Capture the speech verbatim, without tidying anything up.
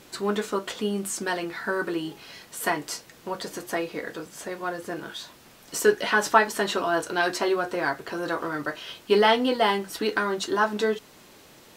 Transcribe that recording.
It's a wonderful, clean smelling, herbally scent. What does it say here? Does it say what is in it? So it has five essential oils, and I'll tell you what they are because I don't remember. Ylang ylang, sweet orange, lavender,